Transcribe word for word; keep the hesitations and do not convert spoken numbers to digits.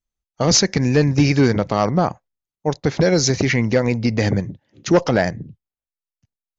Ɣas akken llan d igduden at ɣerma, ur ṭṭifen ara sdat icenga i d-idehmen, ttwaqelɛen.